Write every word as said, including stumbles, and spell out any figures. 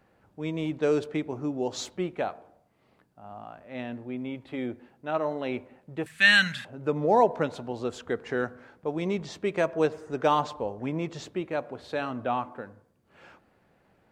We need those people who will speak up. Uh, and we need to not only defend the moral principles of Scripture, but we need to speak up with the gospel. We need to speak up with sound doctrine.